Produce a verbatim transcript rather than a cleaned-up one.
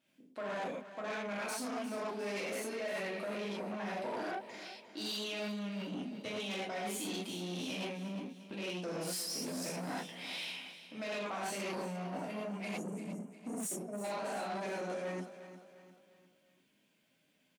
por, por alguna razón no pude estudiar en el colegio en una época y um, tenía el Vice City en Play dos, si no sé mal. Me lo pasé como en un mes.